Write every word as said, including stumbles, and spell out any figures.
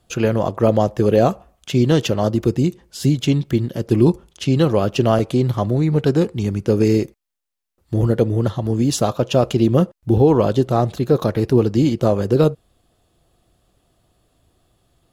ශ්‍රීලංකානු අග්‍රාමාත්‍යවරයා චීන ජනාධිපති සී ජින්පින් ඇතුළු චීන රාජ්‍ය නායකයින් හමුවීමටද නියමිත වේ. මුහුණට මුහුණ හමු වී සාකච්ඡා කිරීම බොහෝ රාජතාන්ත්‍රික කටයුතුවලදී ඉතා වැදගත්